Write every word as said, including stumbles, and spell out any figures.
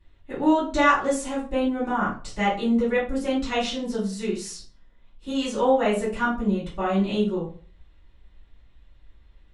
It will doubtless have been remarked that in the representations of Zeus, he is always accompanied by an eagle.